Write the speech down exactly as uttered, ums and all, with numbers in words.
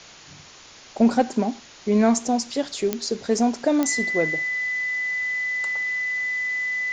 Concrètement, une instance PeerTube se présente comme un site web.